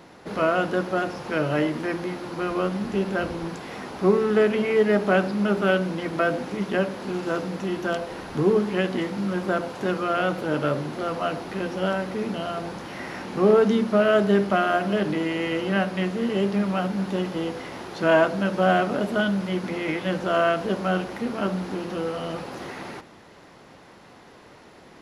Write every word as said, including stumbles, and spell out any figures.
पादपस्करैवबिम्बवन्दितं पुल्लरीरपद्मसन्निबद्धिचक्षुसंस्थित भूषचिह्नसप्तवासरं समक्षसाकिनां बोधिपादपालनेयनिधेनुमन्तके स्वात्मभावसन्निभेन साधमर्कमन्तुतो